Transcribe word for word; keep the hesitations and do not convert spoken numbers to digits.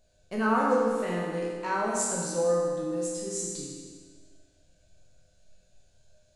In our little family, Alice absorbed domesticity.